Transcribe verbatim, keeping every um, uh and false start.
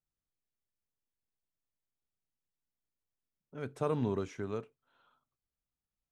Evet, tarımla uğraşıyorlar.